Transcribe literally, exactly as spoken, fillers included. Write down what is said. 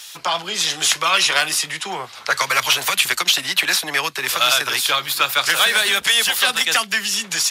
Pare-brise, je me suis barré, j'ai rien laissé du tout. D'accord, bah la prochaine fois, tu fais comme je t'ai dit, tu laisses le numéro de téléphone ah, de Cédric. Sûr, amuse-toi à faire ça. Ah, il, va, il va payer pour faire des cartes de visite de